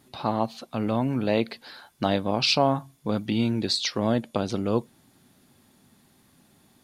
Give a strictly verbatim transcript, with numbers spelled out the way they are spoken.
paths along Lake Naivasha were being destroyed by the local